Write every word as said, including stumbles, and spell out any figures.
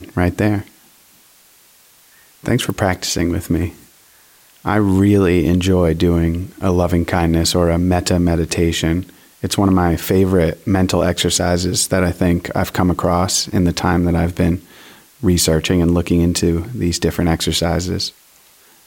right there. Thanks for practicing with me. I really enjoy doing a loving kindness or a metta meditation. It's one of my favorite mental exercises that I think I've come across in the time that I've been researching and looking into these different exercises.